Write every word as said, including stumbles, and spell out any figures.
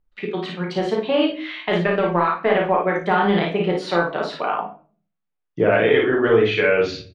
people to participate has been the rock bed of what we've done, and I think it's served us well. Yeah, it really shows.